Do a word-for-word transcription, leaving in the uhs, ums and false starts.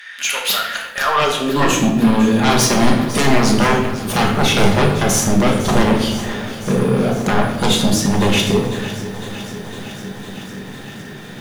Çok sende. Ya orası biliyorsun e, her sene en azından farklı şeyler aslında giderek e, hatta geçtiğimiz sene geçti.